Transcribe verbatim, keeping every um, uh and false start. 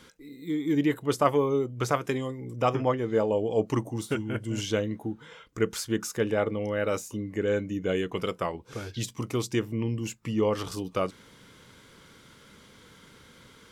Eu, eu diria que bastava, bastava terem dado uma olhadela ao, ao percurso do, do Janko para perceber que se calhar não era assim grande ideia contratá-lo. Pois. Isto porque ele esteve num dos piores resultados.